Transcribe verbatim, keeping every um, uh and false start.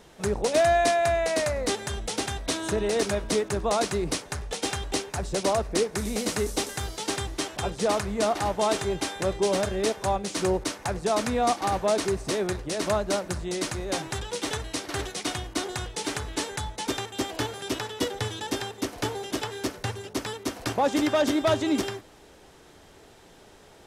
ويخوي سريمة بكيت باجي عب شباب في بليزي عب جامية أباجي وقوه الريقة مثلو عب جامية أباجي سيو الكيف هذا بجيكي باجني باجني باجني